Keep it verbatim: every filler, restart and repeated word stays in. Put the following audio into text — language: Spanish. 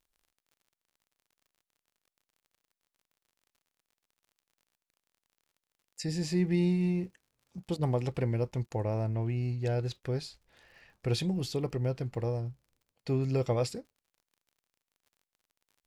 Sí, sí, sí, vi pues nomás la primera temporada, no vi ya después, pero sí me gustó la primera temporada. ¿Tú lo acabaste?